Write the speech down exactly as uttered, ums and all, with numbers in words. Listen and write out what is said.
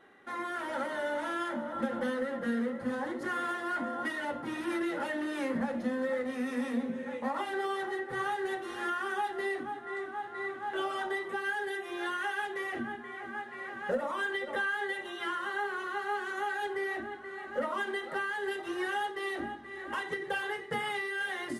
दर दर कर जाया मेरा पीर अली हजवेरी और रोज का लगिया ने रोन का लगिया ने रोन का लगिया ने रोन का लगिया ने अज दर ते आए